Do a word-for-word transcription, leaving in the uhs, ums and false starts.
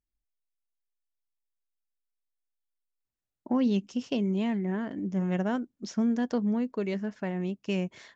Oye, qué genial, ¿ah? De verdad, son datos muy curiosos para mí que